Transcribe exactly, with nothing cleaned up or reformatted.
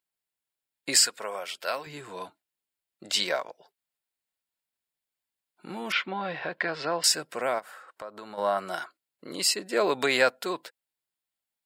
И сопровождал его дьявол. «Муж мой оказался прав», — подумала она. «Не сидела бы я тут,